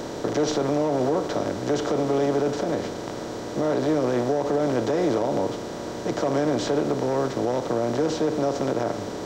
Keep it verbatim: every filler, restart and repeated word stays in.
or just at a normal work time. Just couldn't believe it had finished. You know, they'd walk around in days almost. They'd come in and sit at the boards and walk around just as if nothing had happened.